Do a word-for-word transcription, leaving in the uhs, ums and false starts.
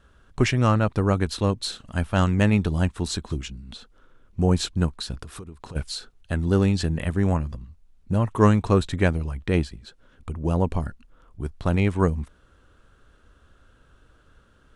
Pushing on up the rugged slopes, I found many delightful seclusions, moist nooks at the foot of cliffs, and lilies in every one of them, not growing close together like daisies, but well apart, with plenty of room